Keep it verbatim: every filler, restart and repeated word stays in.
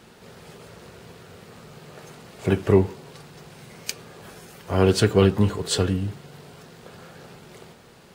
flipru a velice kvalitních ocelí.